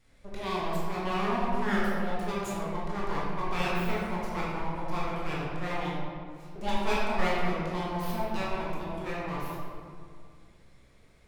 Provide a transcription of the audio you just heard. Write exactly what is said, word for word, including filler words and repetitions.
The effect contains some evidence in Congress.